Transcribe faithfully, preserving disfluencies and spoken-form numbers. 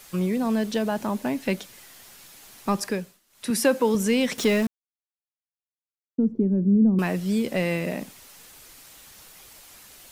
ennuyeux dans notre job à temps plein. Fait que, en tout cas, tout ça pour dire que chose qui est revenue dans ma vie, euh,